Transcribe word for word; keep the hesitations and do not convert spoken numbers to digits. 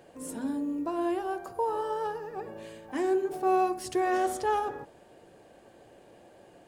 Sung by a choir and folks dressed up